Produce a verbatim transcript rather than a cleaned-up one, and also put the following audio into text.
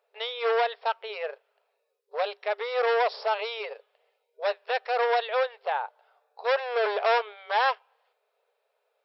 الغني والفقير والكبير والصغير والذكر والأنثى، كل الأمة